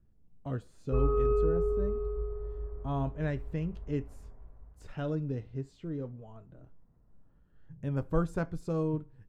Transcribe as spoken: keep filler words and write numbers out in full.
are so interesting. Um, and I think it's telling the history of Wanda. In the first episode,